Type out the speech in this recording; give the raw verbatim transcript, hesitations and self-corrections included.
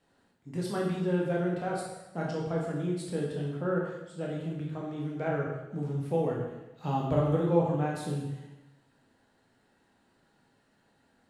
This might be the veteran test that Joe Pyfer needs to, to incur so that he can become even better moving forward. Um, but I'm going to go Hermanson